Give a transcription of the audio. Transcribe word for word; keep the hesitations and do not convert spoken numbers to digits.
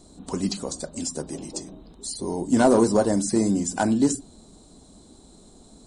political st- instability. So, in other words, what I'm saying is, unless